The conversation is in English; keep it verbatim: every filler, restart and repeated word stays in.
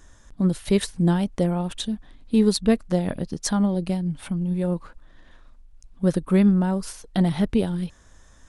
On the fifth night thereafter, he was back there at the tunnel again from New York, with a grim mouth and a happy eye.